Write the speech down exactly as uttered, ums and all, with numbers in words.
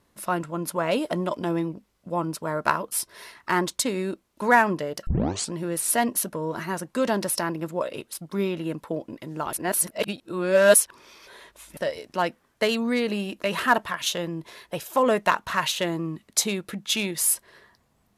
find one's way and not knowing one's whereabouts, and two, grounded, a person who is sensible and has a good understanding of what is really important in life. And that's like they really they had a passion, they followed that passion to produce